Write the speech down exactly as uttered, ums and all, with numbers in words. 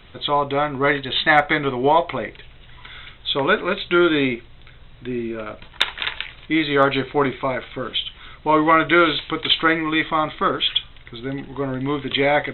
That's all done, ready to snap into the wall plate. So let, let's do the the uh, Easy R J forty-five first. What we want to do is put the string relief on first, because then we're going to remove the jacket